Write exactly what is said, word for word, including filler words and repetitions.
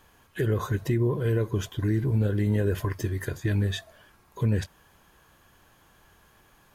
El objetivo era construir una línea de fortificaciones conectadas.